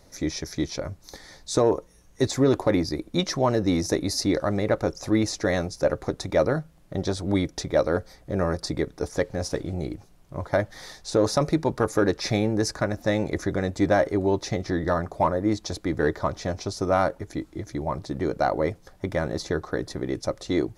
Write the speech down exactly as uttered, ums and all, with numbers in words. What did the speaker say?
fuchsia, fuchsia. So it's really quite easy. Each one of these that you see are made up of three strands that are put together and just weaved together in order to give it the thickness that you need. Okay, so some people prefer to chain this kind of thing. If you're gonna do that, it will change your yarn quantities. Just be very conscientious of that if you if you want to do it that way. Again, it's your creativity, it's up to you.